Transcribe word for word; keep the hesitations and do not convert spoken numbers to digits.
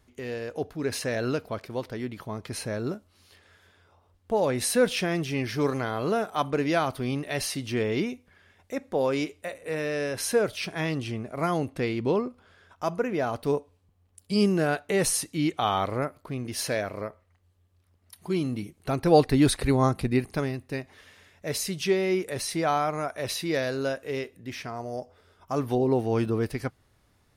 eh, oppure S E L, qualche volta io dico anche S E L. Poi Search Engine Journal, abbreviato in S E J, e poi eh, Search Engine Roundtable, abbreviato in S E R, quindi S E R. Quindi tante volte io scrivo anche direttamente S E J, S E R, S E L e diciamo al volo voi dovete capire